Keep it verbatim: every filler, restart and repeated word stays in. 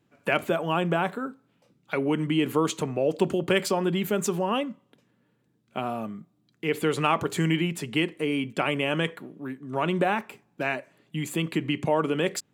depth at linebacker. I wouldn't be adverse to multiple picks on the defensive line. Um, if there's an opportunity to get a dynamic re- running back that you think could be part of the mix,